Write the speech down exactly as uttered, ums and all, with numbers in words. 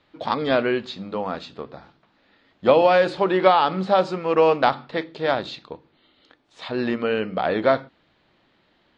광야를 진동하시도다. 여호와의 소리가 암사슴으로 낙태케 하시고 살림을 맑게